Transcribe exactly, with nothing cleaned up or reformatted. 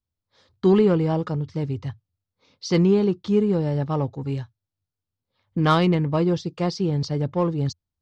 Tuli oli alkanut levitä. Se nieli kirjoja ja valokuvia. Nainen vajosi käsiensä ja polviensa